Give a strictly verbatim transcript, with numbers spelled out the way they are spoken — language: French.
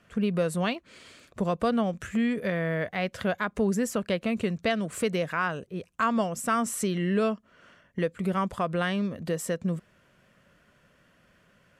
tous les besoins, ne pourra pas non plus euh, être apposé sur quelqu'un qui a une peine au fédéral. Et à mon sens, c'est là le plus grand problème de cette nouvelle.